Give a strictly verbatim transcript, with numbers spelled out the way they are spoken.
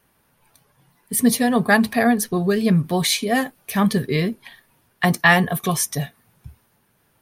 His maternal grandparents were William Bourchier, Count of Eu, and Anne of Gloucester.